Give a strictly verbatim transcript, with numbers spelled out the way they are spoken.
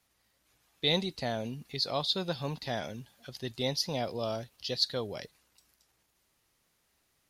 Bandytown is also the hometown of the dancing outlaw Jesco White.